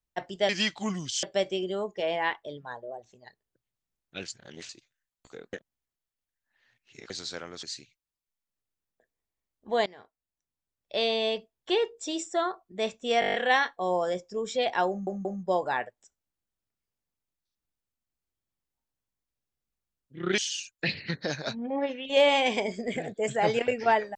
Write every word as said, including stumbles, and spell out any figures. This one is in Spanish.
a Peter Ridiculous. Pettigrew, que era el malo al final. Al final, sí. Okay, okay. Esos eran los que sí. Bueno, eh, ¿qué hechizo destierra o destruye a un, un, un Bogart? Muy bien, te salió igual.